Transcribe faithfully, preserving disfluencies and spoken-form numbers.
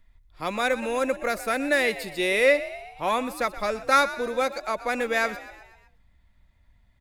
हमर मोन प्रसन्न अछि जे हम सफलतापूर्वक अपन व्यवसाय